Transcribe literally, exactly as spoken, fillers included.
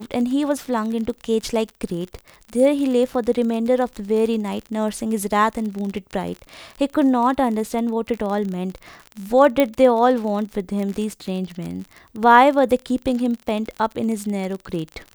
and he was flung into cage-like grate. There he lay for the remainder of the weary night, nursing his wrath and wounded pride. He could not understand what it all meant. What did they all want with him, these strange men? Why were they keeping him pent up in his narrow crate?